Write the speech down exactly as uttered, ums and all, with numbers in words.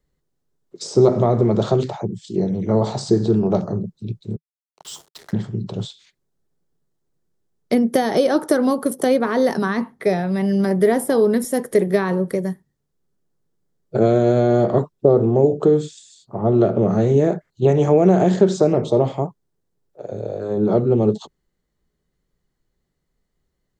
بس لا، بعد ما دخلت حد يعني اللي هو حسيت إنه لا، أنا مبسوط يعني في المدرسة. انت ايه اكتر موقف طيب علق معاك من المدرسة ونفسك ترجع له كده؟ آه، أكتر موقف علق معايا يعني هو أنا آخر سنة بصراحة، آه، اللي قبل ما نتخرج